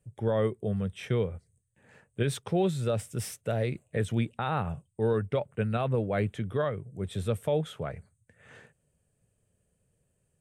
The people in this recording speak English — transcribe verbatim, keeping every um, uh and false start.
grow, or mature. This causes us to stay as we are or adopt another way to grow, which is a false way.